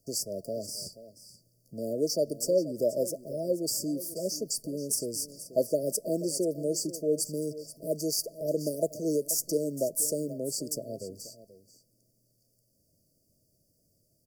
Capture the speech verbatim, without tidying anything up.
just like us. Now, I wish I could tell you that as I receive fresh experiences of God's undeserved mercy towards me, I just automatically extend that same mercy to others.